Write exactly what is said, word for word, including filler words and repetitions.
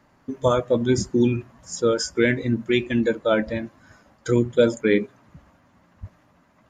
Oak Park Public Schools serves students in pre-kindergarten through twelfth grade.